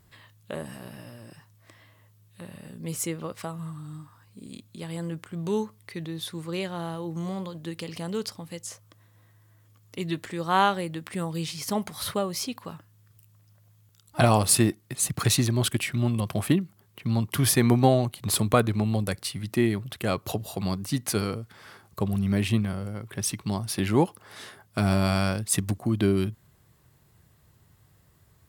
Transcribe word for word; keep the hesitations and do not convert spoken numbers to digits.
Euh, euh, mais c'est... Enfin, il n'y a rien de plus beau que de s'ouvrir à, au monde de quelqu'un d'autre, en fait. Et de plus rare et de plus enrichissant pour soi aussi, quoi. Alors, c'est, c'est précisément ce que tu montres dans ton film. Tu montres tous ces moments qui ne sont pas des moments d'activité, en tout cas proprement dites, euh, comme on imagine euh, classiquement un séjour. Euh, c'est beaucoup de